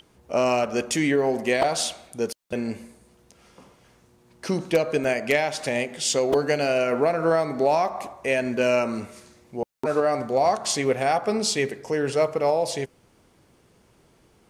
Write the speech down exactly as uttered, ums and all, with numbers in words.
Uh, the two-year-old gas that's been cooped up in that gas tank. So we're gonna run it around the block, and um, we'll run it around the block, see what happens, see if it clears up at all, see if